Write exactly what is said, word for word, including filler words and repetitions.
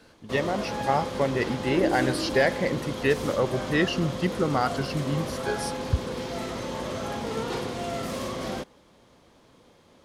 Jemand sprach von der Idee eines stärker integrierten europäischen diplomatischen Dienstes.